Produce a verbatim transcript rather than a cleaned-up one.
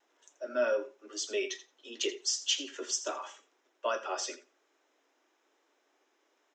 Amo was made Egypt's chief of staff, bypassing